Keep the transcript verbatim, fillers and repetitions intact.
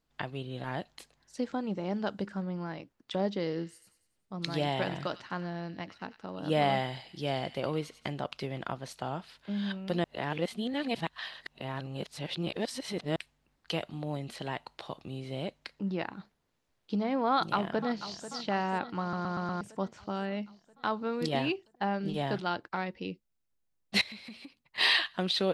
I really liked. So funny, they end up becoming like judges on like Britain's Yeah. Got Talent, X Factor, whatever. Yeah, yeah, they always end up doing other stuff. But Mm-hmm. no, I listening to get more into like pop music. Yeah. You know what? I'm Yeah. gonna share my Spotify album with Yeah. you. Um, Yeah. good luck, R I P. I'm sure